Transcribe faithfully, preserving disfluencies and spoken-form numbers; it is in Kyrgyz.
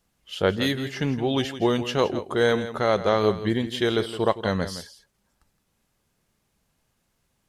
Шадиев үчүн бул иш боюнча УКМК дагы биринчи эле сурак эмес.